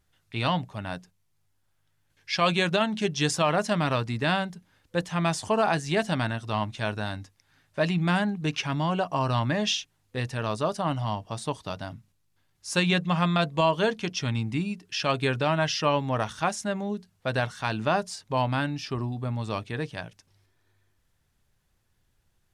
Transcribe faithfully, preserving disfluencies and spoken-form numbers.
قیام کند. شاگردان که جسارت مرا دیدند به تمسخر و اذیت من اقدام کردند، ولی من به کمال آرامش به اعتراضات آنها پاسخ دادم. سید محمد باقر که چنین دید، شاگردانش را مرخص نمود و در خلوت با من شروع به مذاکره کرد.